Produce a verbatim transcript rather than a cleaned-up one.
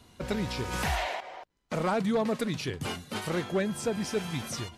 Amatrice. Radio Amatrice. Frequenza di servizio.